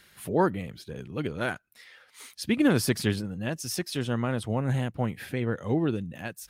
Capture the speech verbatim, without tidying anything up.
Four games today. Look at that. Speaking of the Sixers and the Nets, the Sixers are minus one and a half point favorite over the Nets.